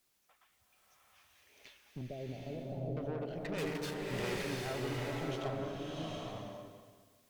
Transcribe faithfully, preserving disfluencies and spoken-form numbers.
Bijna alle paarden worden gekweekt vanwege die huidige toestanden.